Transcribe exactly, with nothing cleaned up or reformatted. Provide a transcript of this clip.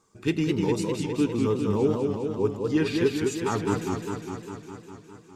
Pity most people do not know what gear shifts are good at.